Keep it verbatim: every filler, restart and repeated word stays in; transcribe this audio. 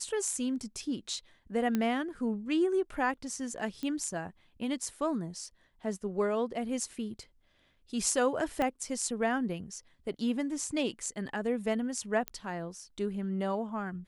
Shastras seem to teach that a man who really practices ahimsa in its fullness has the world at his feet. He so affects his surroundings that even the snakes and other venomous reptiles do him no harm.